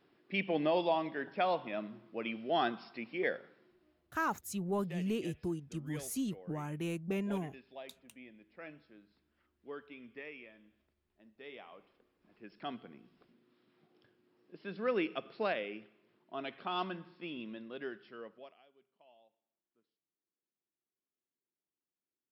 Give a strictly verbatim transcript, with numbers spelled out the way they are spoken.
People no longer tell him what he wants to hear. C A F ti wọ́gi lé ètò ìdìbò sí ipò ààrẹ ẹgbẹ́ náà. What it is like to be in the trenches, working day in and day out at his company. This is really a play on a common theme in literature of what I